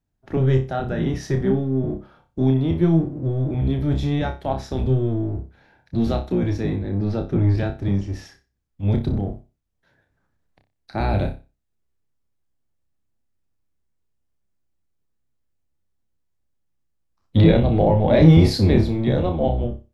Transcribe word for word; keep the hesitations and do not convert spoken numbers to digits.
Aproveitar daí, você vê o, o nível, o, o nível de atuação do, dos atores aí, né? Dos atores e atrizes. Muito bom. Cara, Liana Mormon, é isso mesmo, Liana Mormon.